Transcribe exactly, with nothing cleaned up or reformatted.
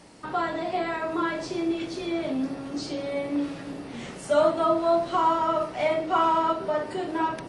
By the hair, my chinny chin chin. So the wolf hopped and popped, but could not